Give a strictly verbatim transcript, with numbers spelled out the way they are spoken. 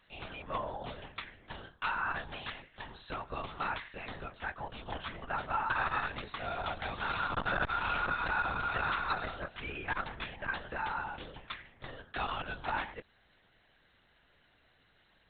anymore. Ani, soko masek, tak on y mange là-bas. Ani, soko masek, avec sa fille Aminata, dans le passé.